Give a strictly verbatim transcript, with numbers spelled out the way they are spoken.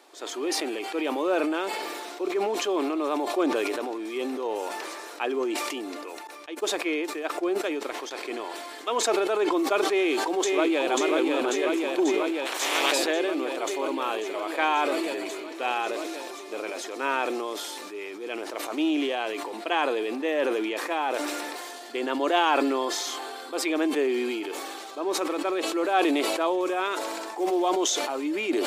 A su vez en la historia moderna, porque muchos no nos damos cuenta de que estamos viviendo algo distinto. Hay cosas que te das cuenta y otras cosas que no. Vamos a tratar de contarte cómo se va a diagramar de alguna manera el futuro. Va a ser nuestra forma de trabajar, de disfrutar, de relacionarnos, de ver a nuestra familia, de comprar, de vender, de viajar, de enamorarnos, básicamente de vivir. Vamos a tratar de explorar en esta hora cómo vamos a vivir